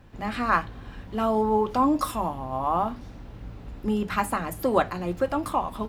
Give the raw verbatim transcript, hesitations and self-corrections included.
นะคะเราต้องขอมีภาษาสวดอะไรเพื่อต้องขอเขา